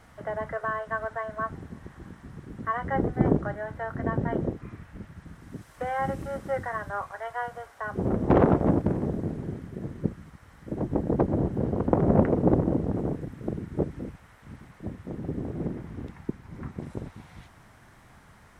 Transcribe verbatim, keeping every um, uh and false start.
いただく場合がございます。あらかじめご了承ください。ジェイアール 九州からのお願いでした。